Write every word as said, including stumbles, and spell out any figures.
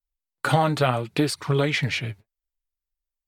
Condyle disk relationship.